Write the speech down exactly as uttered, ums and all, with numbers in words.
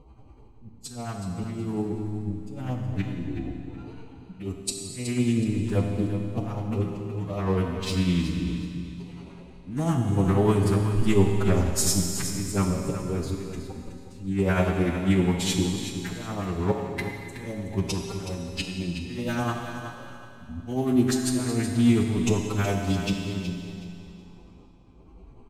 w w w dot a w r dot org. Na unaweza kugeuka kusikiliza matangazo ya redio shirika Rock F M kutoka nchini Kenya, Morning Star Radio kutoka jijini